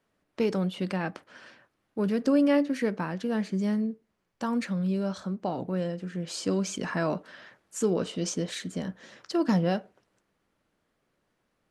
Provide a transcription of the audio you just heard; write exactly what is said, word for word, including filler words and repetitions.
被动去 gap，我觉得都应该就是把这段时间当成一个很宝贵的，就是休息还有自我学习的时间。就感觉